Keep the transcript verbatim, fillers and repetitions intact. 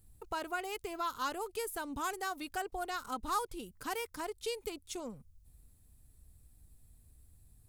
પરવડે તેવા આરોગ્ય સંભાળના વિકલ્પોના અભાવથી ખરેખર ચિંતિત છું.